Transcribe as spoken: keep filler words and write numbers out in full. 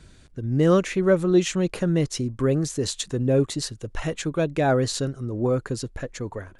The Military Revolutionary Committee brings this to the notice of the Petrograd garrison and the workers of Petrograd.